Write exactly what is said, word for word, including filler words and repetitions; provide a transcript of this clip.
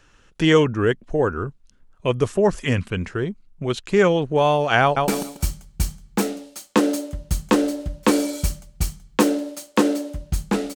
Theodoric Porter of the fourth Infantry was killed while out.